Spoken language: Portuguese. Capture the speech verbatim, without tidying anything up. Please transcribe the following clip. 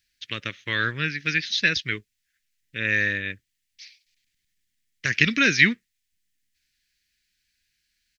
as plataformas e fazer sucesso, meu. É, tá aqui no Brasil.